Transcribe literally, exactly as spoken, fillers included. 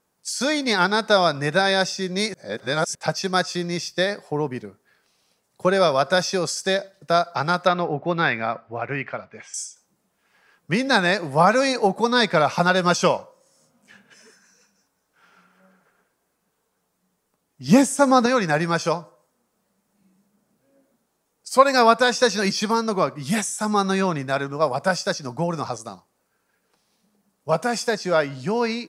ついにあなたは根絶やしに、たちまちにして滅びる。これは私を捨てたあなたの行いが悪いからです。みんなね、悪い行いから離れましょう。イエス様のようになりましょう。それが私たちの一番のゴール。イエス様のようになるのが私たちのゴールのはずなの。私たちは良い